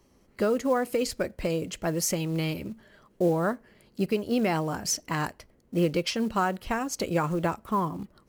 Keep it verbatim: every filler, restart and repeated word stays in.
Go to our Facebook page by the same name, or you can email us at the addiction podcast at yahoo dot com